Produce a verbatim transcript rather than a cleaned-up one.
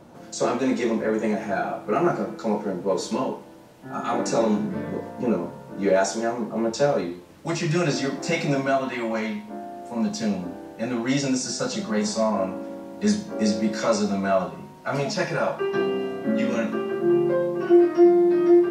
So I'm going to give them everything I have, but I'm not going to come up here and blow smoke. I'm going to tell them, you know, you ask me, I'm, I'm going to tell you. What you're doing is you're taking the melody away from the tune. And the reason this is such a great song is, is because of the melody. I mean, check it out. You learn.